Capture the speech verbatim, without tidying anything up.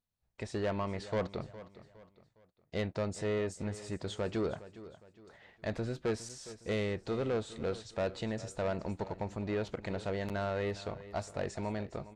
que se llama Miss Fortune. Entonces necesito su ayuda. Entonces pues eh, todos los, los espadachines estaban un poco confundidos porque no sabían nada de eso hasta ese momento.